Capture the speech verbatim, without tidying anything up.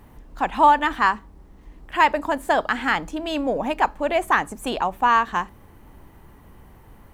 ขอโทษนะคะใครเป็นคนเสิร์ฟอาหารที่มีหมูให้กับผู้โดยสารสิบสี่อัลฟาคะ